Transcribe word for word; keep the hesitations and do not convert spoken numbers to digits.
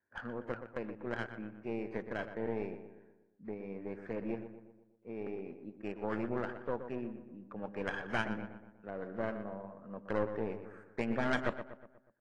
otras películas así que se trate de, de, de series eh, y que Hollywood las toque y, y como que las dañe. La verdad no, no creo que tengan la capacidad